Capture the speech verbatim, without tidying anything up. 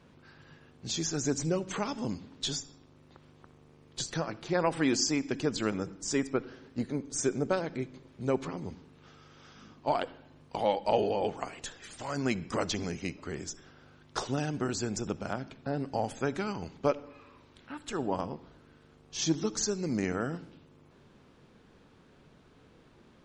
And she says, it's no problem. Just, just come. I can't offer you a seat. The kids are in the seats, but you can sit in the back. No problem. All right. Oh, oh, all right. Finally, grudgingly, he agrees. Clambers into the back, and off they go. But after a while, she looks in the mirror,